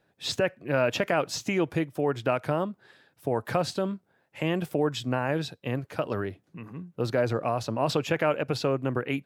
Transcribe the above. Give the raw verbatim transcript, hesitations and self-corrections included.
Ste- uh, check out steel pig forge dot com for custom hand-forged knives and cutlery. Mm-hmm. Those guys are awesome. Also, check out episode number eight